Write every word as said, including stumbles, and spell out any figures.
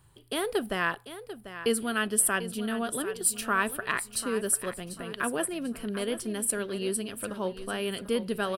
End of that end of that is when I decided, you know what, let me just try for act two this flipping thing. I wasn't even committed to necessarily using it for the whole play, and it did develop